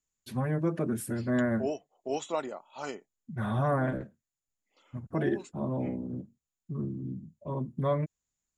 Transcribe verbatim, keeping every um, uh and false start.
一番良かったですよね。お、オーストラリア。はい。はい。やっぱり、オース、あうん。の、うん、あの、南